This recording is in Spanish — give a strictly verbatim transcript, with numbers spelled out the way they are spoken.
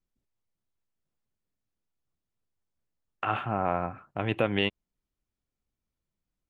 Ajá, a mí también.